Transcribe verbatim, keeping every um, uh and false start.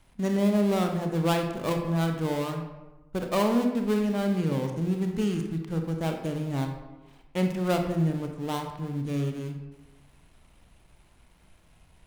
The man alone had the right to open our door, but only to bring in our meals, and even these we took without getting up, interrupting them with laughter and gaiety.